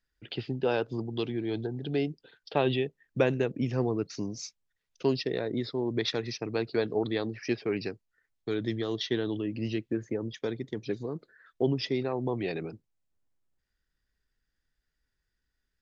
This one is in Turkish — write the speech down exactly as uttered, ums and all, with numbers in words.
Kesinlikle hayatınızı bunlara göre yönlendirmeyin. Sadece benden ilham alırsınız. Sonuçta yani insanoğlu beşer şişer. Belki ben orada yanlış bir şey söyleyeceğim. Söylediğim yanlış şeyler dolayı gidecek birisi yanlış bir hareket yapacak falan. Onun şeyini almam yani ben.